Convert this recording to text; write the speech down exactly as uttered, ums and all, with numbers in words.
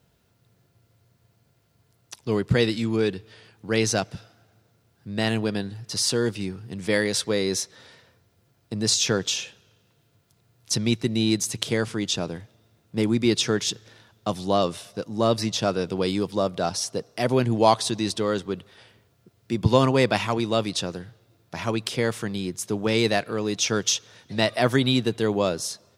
Lord, we pray that you would raise up men and women to serve you in various ways in this church, to meet the needs, to care for each other. May we be a church of love, that loves each other the way you have loved us, that everyone who walks through these doors would be blown away by how we love each other, by how we care for needs, the way that early church met every need that there was.